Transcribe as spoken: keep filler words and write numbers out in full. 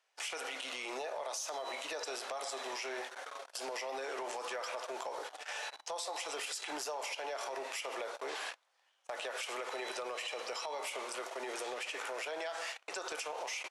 przedwigilijny oraz sama Wigilia to jest bardzo duży, wzmożony ruch w oddziałach ratunkowych. To są przede wszystkim zaostrzenia chorób przewlekłych, tak jak przewlekłe niewydolności oddechowe, przewlekłe niewydolności krążenia i dotyczą